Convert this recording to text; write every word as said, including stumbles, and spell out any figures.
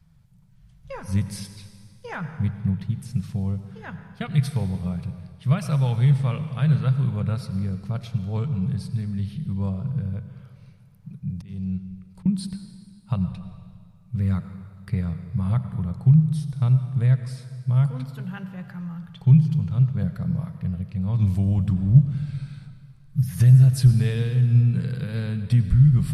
Ja. Sitzt. Ja. Mit Notizen voll. Ja. Ich habe nichts vorbereitet. Ich weiß aber auf jeden Fall eine Sache, über das wir quatschen wollten, ist nämlich über äh, den Kunsthandwerkermarkt oder Kunsthandwerksmarkt. Kunst- und Handwerkermarkt. Kunst- und Handwerkermarkt in Recklinghausen, wo du sensationellen äh, Debüt